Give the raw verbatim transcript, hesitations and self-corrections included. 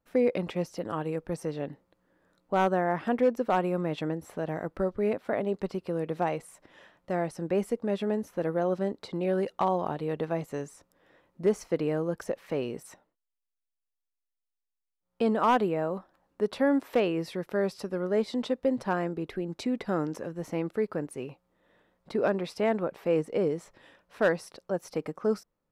for your interest in audio precision. While there are hundreds of audio measurements that are appropriate for any particular device, there are some basic measurements that are relevant to nearly all audio devices. This video looks at phase. In audio, the term phase refers to the relationship in time between two tones of the same frequency. To understand what phase is, first let's take a close